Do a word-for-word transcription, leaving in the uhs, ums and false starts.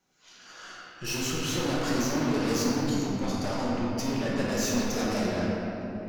Je soupçonne à présent les raisons qui vous portent à redouter la damnation éternelle.